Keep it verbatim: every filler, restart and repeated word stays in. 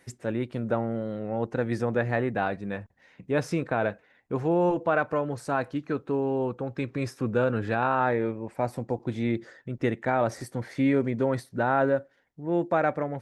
ali que dá um- uma outra visão da realidade, né? E assim, cara, eu vou parar para almoçar aqui, que eu tô, tô um tempinho estudando já, eu faço um pouco de intercalo, assisto um filme, dou uma estudada. Vou parar para